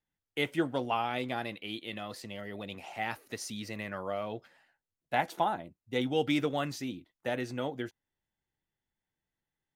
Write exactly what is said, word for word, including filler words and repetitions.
if you're relying on an eight and oh scenario winning half the season in a row, that's fine. They will be the one seed. That is no, there's